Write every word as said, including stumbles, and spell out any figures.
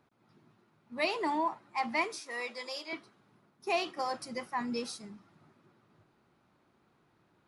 Reno Aventure donated Keiko to the foundation.